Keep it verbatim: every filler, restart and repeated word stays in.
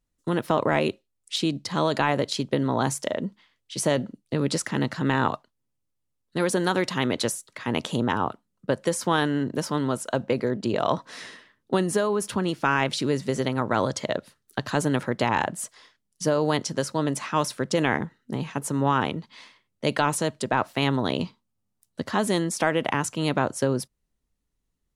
when it felt right, she'd tell a guy that she'd been molested. She said it would just kind of come out. There was another time it just kind of came out, but this one, this one was a bigger deal. When Zoe was twenty-five, she was visiting a relative, a cousin of her dad's. Zoe went to this woman's house for dinner. They had some wine. They gossiped about family. The cousin started asking about Zoe's